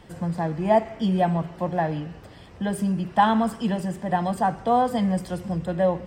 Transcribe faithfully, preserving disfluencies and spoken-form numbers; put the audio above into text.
responsabilidad y de amor por la vida. Los invitamos y los esperamos a todos en nuestros puntos de